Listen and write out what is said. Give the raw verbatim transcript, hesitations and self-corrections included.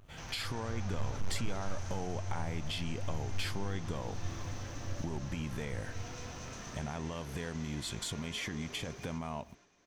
Troigo, T R O I G O, Troigo will be there. And I love their music, so make sure you check them out.